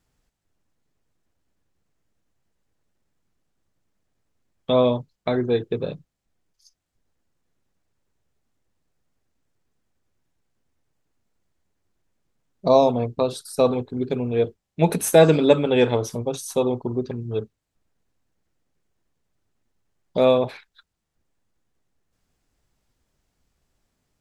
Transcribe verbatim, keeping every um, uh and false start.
اه، حاجة زي كده يعني. اه، ما ينفعش تستخدم الكمبيوتر من غيرها. ممكن تستخدم اللاب من غيرها، بس ما ينفعش تستخدم الكمبيوتر من غيرها. اه.